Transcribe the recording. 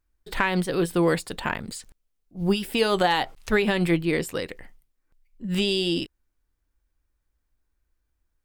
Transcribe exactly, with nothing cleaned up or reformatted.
times it was the worst of times. We feel that three hundred years later. The